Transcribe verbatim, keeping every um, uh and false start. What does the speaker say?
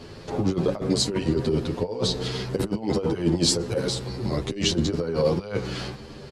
Kushtet atmosferike të, të kohës, e filluam të drejt njëzet e pesë. Kjo ishte gjithë ajo dhe